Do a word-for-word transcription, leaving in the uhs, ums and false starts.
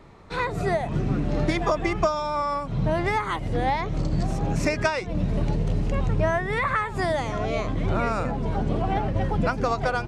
ハウス。ピンポンピンポン。夜ハウス？正解。夜ハウスだよね。うん。なんかわからん。